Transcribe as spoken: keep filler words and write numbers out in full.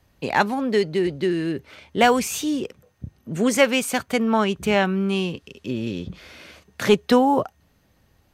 Et avant de, de, de... Là aussi, vous avez certainement été amené et très tôt